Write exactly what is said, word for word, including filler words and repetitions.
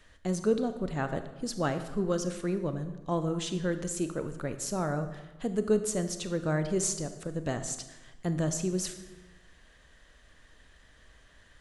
As good luck would have it, his wife, who was a free woman, although she heard the secret with great sorrow, had the good sense to regard his step for the best, and thus he was